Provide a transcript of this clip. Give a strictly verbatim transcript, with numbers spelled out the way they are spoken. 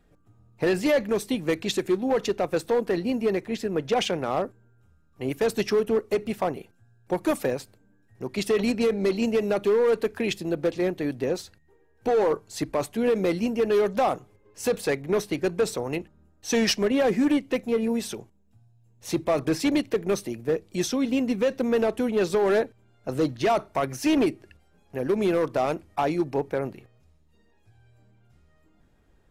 Herezia e gnostikëve kishte filluar që ta festonte lindjen e Krishtit më gjashtë janar në një festë të quajtur Epifani. Por ky fest nuk kishte lidhje me lindjen natyrore të Krishtit në Betlehem të Judes, por sipas tyre me lindjen në Jordan, sepse gnostikët besonin se hyrshmëria hyri tek njeriu Isu. Sipas besimit të gnostikëve, Isu i lindi vetëm me natyrë njerëzore dhe gjatë pagëzimit në lumin e Jordan ai u bë perëndi.